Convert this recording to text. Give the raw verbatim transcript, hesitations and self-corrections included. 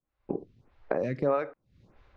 É aquela